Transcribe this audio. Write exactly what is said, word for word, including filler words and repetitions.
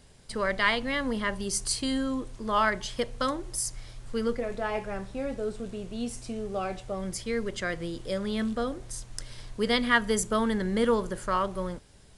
To our diagram, we have these two large hip bones. If we look at our diagram here, those would be these two large bones here, which are the ilium bones. We then have this bone in the middle of the frog going